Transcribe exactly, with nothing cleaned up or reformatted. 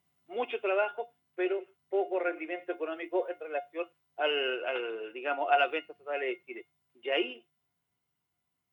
mucho trabajo, pero poco rendimiento económico en relación al, al digamos, a las ventas totales de Chile. Y ahí